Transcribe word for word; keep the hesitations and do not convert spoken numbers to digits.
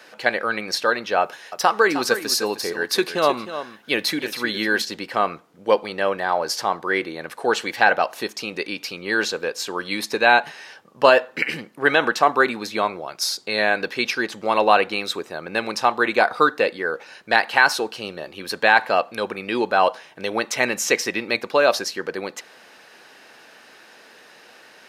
kind of earning the starting job. Tom Brady, Tom was, Brady a was a facilitator. It took him, you know, two to three years to become what we know now as Tom Brady. And of course, we've had about fifteen to eighteen years of it, so we're used to that. But remember, Tom Brady was young once, and the Patriots won a lot of games with him. And then when Tom Brady got hurt that year, Matt Castle came in. He was a backup nobody knew about, and they went ten and six. They didn't make the playoffs this year, but they went